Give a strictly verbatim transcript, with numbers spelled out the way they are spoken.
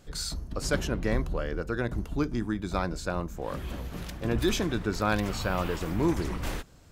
a section of gameplay that they're going to completely redesign the sound for. In addition to designing the sound as a movie,